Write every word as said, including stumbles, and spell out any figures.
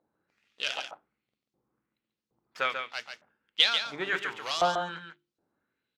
Yeah. So, I, yeah, you could just run.